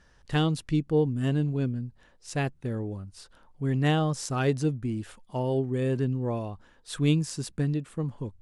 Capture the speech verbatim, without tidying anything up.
Townspeople, men and women, sat there once, where now sides of beef, all red and raw, swing suspended from hook,